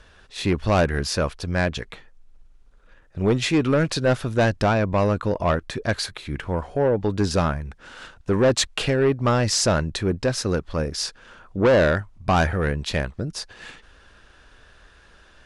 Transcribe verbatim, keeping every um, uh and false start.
She applied herself to magic, and when she had learnt enough of that diabolical art to execute her horrible design, the wretch carried my son to a desolate place, where, by her enchantments,